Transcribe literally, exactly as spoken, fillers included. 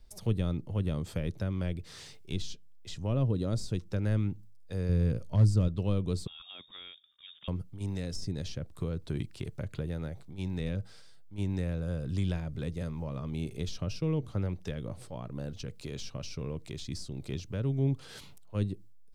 ezt hogyan, hogyan fejtem meg, és, és valahogy az, hogy te nem ö, azzal dolgozol, minél színesebb költői képek legyenek, minél, minél lilább legyen valami, és hasonlók, hanem tényleg a Farmer Jack és hasonlók, és iszunk és berugunk, hogy